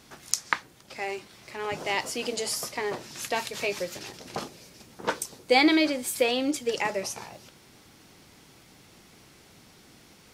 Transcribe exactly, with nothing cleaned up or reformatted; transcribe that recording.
Okay, kind of like that. So you can just kind of stuff your papers in it. Then I'm going to do the same to the other side.